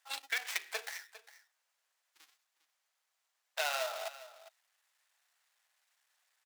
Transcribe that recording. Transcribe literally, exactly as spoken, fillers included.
üç çıktık. Ee,